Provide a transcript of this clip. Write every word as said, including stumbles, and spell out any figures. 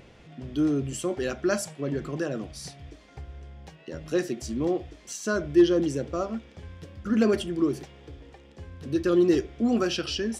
de, du sample et la place qu'on va lui accorder à l'avance. Et après, effectivement, ça déjà mis à part, plus de la moitié du boulot est fait. Déterminer où on va chercher,